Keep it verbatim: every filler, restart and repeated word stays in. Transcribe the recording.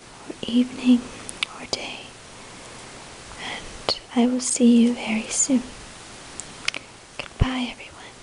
evening or day, and I will see you very soon. Goodbye, everyone.